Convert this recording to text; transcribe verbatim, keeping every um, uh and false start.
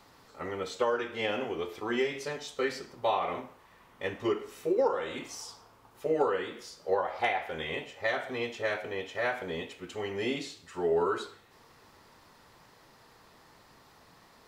I'm going to start again with a three eighths inch space at the bottom and put four eighths, four eighths, or a half an inch, half an inch, half an inch, half an inch between these drawers.